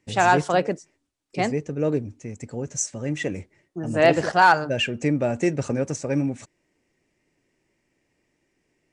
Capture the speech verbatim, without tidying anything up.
אפשר היה לפרק את זה. כן? עזבי את הבלוגים, תקראו את הספרים שלי. זה בכלל. והשולטים בעתיד בחנויות הספרים המובחרים.